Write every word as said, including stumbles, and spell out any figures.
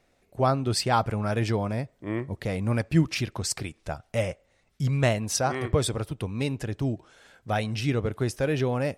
quando si apre una regione, mm. ok, non è più circoscritta, è immensa, mm. e poi soprattutto mentre tu vai in giro per questa regione